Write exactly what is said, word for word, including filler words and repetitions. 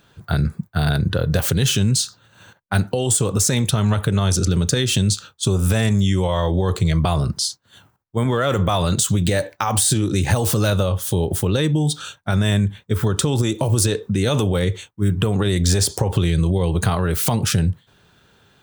and, and uh, definitions, and also at the same time recognize its limitations. So then you are working in balance. When we're out of balance, we get absolutely hell for leather for, for labels. And then if we're totally opposite the other way, we don't really exist properly in the world. We can't really function.